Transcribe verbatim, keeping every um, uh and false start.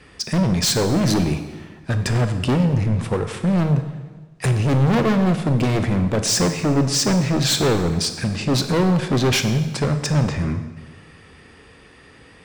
his enemy so easily, and to have gained him for a friend. And he not only forgave him, but said he would send his servants and his own physician to attend him.